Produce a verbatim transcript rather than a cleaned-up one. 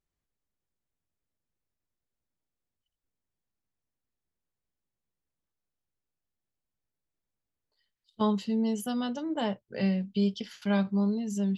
Son filmi izlemedim de e, bir iki fragmanını izlemiştim.